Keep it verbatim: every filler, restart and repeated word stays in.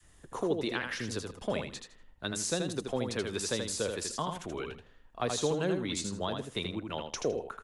record the actions of the point, and send the point over the same surface afterward, I saw no reason why the thing would not talk.